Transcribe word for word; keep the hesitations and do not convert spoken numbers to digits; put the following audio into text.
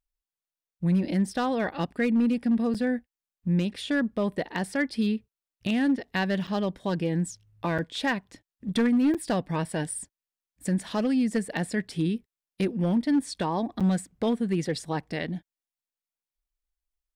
When you install or upgrade Media Composer, make sure both the S R T and Avid Huddle plugins are checked during the install process. Since Huddle uses S R T, it won't install unless both of these are selected.